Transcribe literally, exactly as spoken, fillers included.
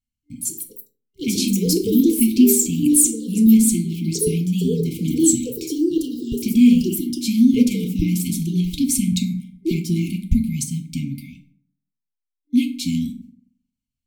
It should not all fifty states, U S senators by name if not sight. Today, Jill identifies as a left-of-center, pragmatic progressive Democrat. Like Jill,